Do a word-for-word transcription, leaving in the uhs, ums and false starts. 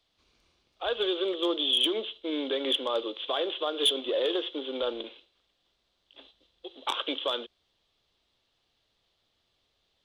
Also wir sind so die Jüngsten, denke ich mal, so zweiundzwanzig und die Ältesten sind dann achtundzwanzig.